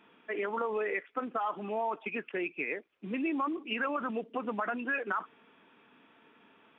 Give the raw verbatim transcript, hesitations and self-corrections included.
எவ்வளவு எக்ஸ்பென்ஸ் ஆகுமோ சிகிச்சைக்கு மினிமம் இருபது முப்பது மடங்கு